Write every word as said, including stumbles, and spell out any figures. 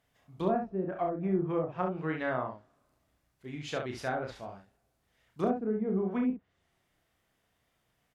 Blessed are you who are hungry now, for you shall be satisfied. Blessed are you who weep,